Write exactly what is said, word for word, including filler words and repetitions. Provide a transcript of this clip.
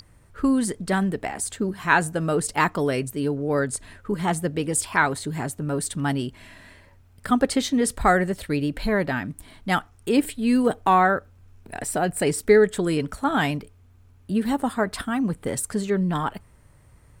Who's done the best? Who has the most accolades, the awards? Who has the biggest house? Who has the most money? Competition is part of the three D paradigm. Now, if you are, so I'd say, spiritually inclined, you have a hard time with this because you're not